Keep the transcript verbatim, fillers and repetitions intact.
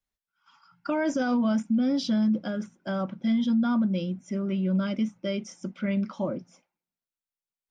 Garza was mentioned as a potential nominee to the United States Supreme Court.